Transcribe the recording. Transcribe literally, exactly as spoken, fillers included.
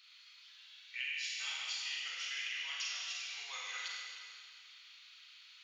Er ist Namensgeber für die Ortschaft in Obergürtel.